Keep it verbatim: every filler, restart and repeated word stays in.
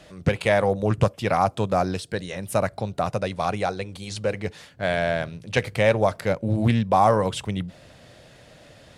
perché ero molto attirato dall'esperienza raccontata dai vari Allen Ginsberg, eh, Jack Kerouac, Will Burroughs, quindi